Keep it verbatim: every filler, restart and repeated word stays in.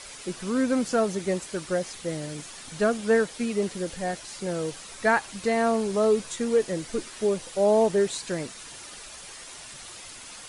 They threw themselves against their breastbands, dug their feet into the packed snow, got down low to it, and put forth all their strength.